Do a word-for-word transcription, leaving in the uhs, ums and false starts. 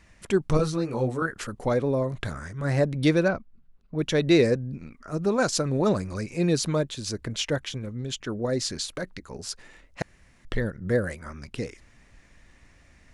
After puzzling over it for quite a long time, I had to give it up, which I did, the less unwillingly, inasmuch as the construction of Mister Weiss's spectacles had apparent bearing on the case.